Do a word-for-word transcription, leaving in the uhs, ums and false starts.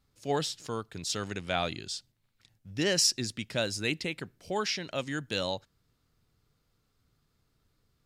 forced for conservative values. This is because they take a portion of your bill